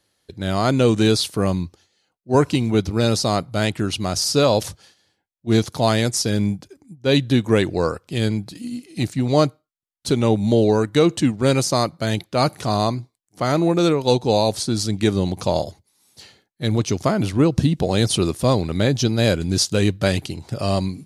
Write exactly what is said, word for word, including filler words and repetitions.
Now, I know this from working with Renaissance bankers myself with clients, and they do great work. And if you want to know more, go to renaissance bank dot com, find one of their local offices, and give them a call. And what you'll find is real people answer the phone. Imagine that in this day of banking. Um,